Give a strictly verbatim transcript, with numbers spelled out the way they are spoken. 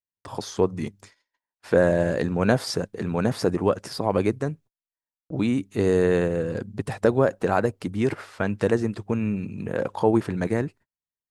التخصصات دي. فالمنافسة المنافسة دلوقتي صعبة جدا، وبتحتاج وقت لعدد كبير، فانت لازم تكون قوي في المجال.